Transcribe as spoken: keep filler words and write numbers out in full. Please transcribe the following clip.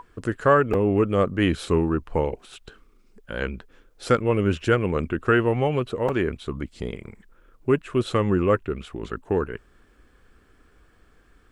But the cardinal would not be so repulsed, and sent one of his gentlemen to crave a moment's audience of the king, which with some reluctance was accorded.